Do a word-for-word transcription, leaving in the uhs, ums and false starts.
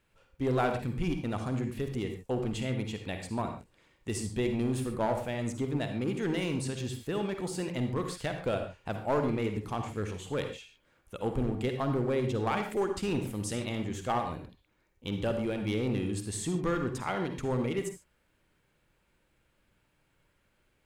be allowed to compete in the one hundred fiftieth Open Championship next month. This is big news for golf fans given that major names such as Phil Mickelson and Brooks Koepka have already made the controversial switch. The Open will get underway July fourteenth from Saint Andrews, Scotland. In W N B A news, the Sue Bird Retirement Tour made its